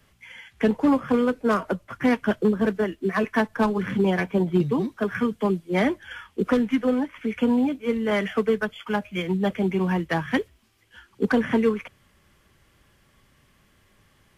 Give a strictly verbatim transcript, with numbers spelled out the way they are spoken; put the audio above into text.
كنكونوا خلطنا الدقيق المغربل مع الكاكاو والخميره كنزيدو كنخلطو مزيان وكنزيدو نصف الكميه ديال الحبيبات الشوكولات اللي عندنا كنديروها لداخل وكنخليو